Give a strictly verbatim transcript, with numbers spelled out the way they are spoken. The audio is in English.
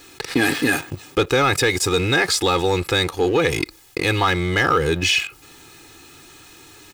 Yeah, yeah. But then I take it to the next level and think, well, wait, in my marriage,